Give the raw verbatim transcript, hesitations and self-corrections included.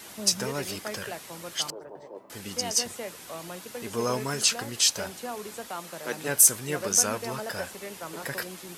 читала Виктор, что победить. И была у мальчика мечта подняться в небо за облака, как